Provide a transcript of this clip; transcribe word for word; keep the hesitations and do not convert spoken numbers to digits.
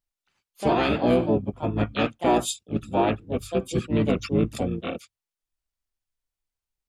Für einen Euro bekommt man Erdgas mit weit über vierzig Megajoule Brennwert.